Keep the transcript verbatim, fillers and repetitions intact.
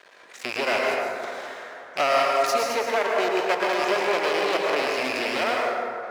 Федерация. Все те карты, которые